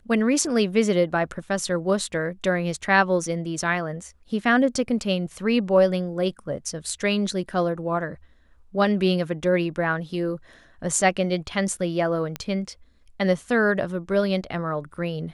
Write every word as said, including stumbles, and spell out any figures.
When recently visited by Professor Worcester during his travels in these islands, he found it to contain three boiling lakelets of strangely colored water, one being of a dirty brown hue, a second intensely yellow in tint, and the third of a brilliant emerald green.